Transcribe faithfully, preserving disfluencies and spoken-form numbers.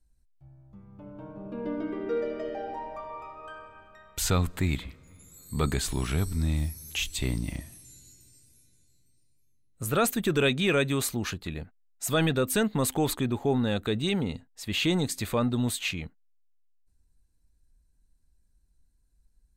Псалтырь. Богослужебные чтения. Здравствуйте, дорогие радиослушатели! С вами доцент Московской духовной академии, священник Стефан де Мусчи.